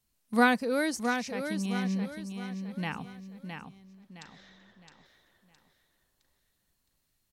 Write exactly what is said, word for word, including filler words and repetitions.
Veronica Ures, Veronica Ures, in, checking in now, now, now, now.